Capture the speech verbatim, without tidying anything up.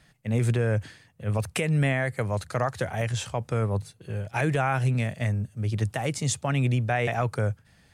En even de uh, wat kenmerken, wat karaktereigenschappen, wat uh, uitdagingen en een beetje de tijdsinspanningen die bij elke